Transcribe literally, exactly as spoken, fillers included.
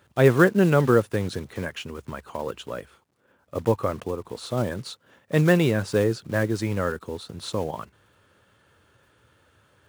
I have written a number of things in connection with my college life, a book on political science, and many essays, magazine articles, and so on.